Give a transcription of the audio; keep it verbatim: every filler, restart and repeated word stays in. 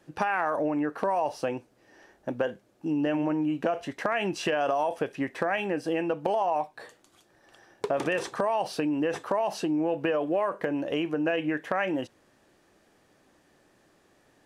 power on your crossing. But then when you got your train shut off, if your train is in the block of this crossing, this crossing will be working even though your train is